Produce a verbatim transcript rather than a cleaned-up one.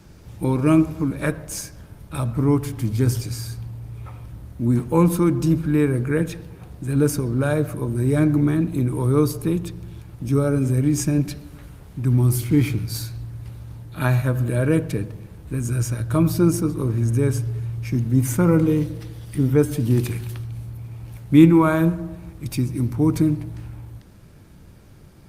or wrongful acts are brought to justice. We also deeply regret the loss of life of the young men in Oyo State during the recent demonstrations. I have directed that the circumstances of his death should be thoroughly investigated. Meanwhile, it is important